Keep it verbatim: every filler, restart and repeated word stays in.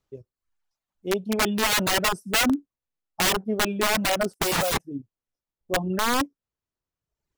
ए की वैल्यू है minus one, are की वैल्यू है माइनस फोर बाई थ्री। तो हमने